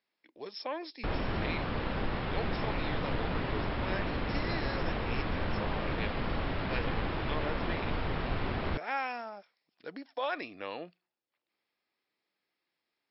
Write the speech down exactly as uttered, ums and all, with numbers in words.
What songs do you hate? Don't tell me you're the one who goes, why do I hate that song? Yeah. Like, no, that's me. Ah, that'd be funny, no?